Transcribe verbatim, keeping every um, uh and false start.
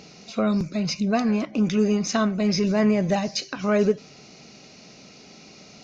from Pennsylvania, including some Pennsylvania Dutch, arrived